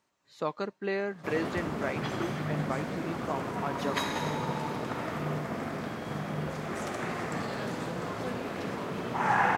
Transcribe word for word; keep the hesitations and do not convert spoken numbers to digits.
Soccer player dressed in bright blue and white uniform are jumping.